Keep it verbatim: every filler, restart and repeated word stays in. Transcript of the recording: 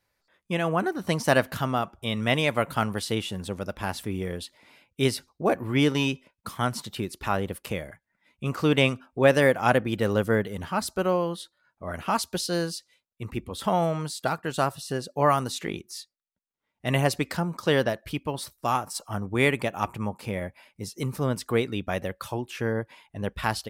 You know, one of the things that have come up in many of our conversations over the past few years is what really constitutes palliative care, including whether it ought to be delivered in hospitals or in hospices, in people's homes, doctors' offices, or on the streets. And it has become clear that people's thoughts on where to get optimal care is influenced greatly by their culture and their past